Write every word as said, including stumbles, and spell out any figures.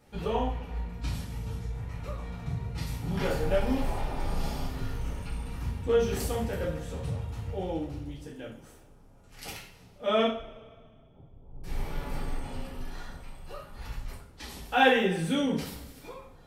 Então, c'est de la bouffe. Toi, je sens que t'as de la bouffe sur toi. Oh oui, c'est de la bouffe. Hop. Allez, zou.